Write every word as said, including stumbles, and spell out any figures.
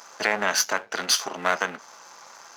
Trena ha estat transformada en